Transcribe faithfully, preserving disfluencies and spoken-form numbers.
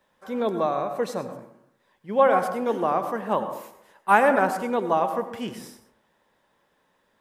asking Allah for something. You are asking Allah for health. I am asking Allah for peace.